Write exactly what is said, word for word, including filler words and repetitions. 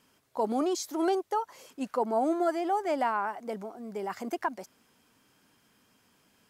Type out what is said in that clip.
como un instrumento y como un modelo de la, de, de la gente campesina.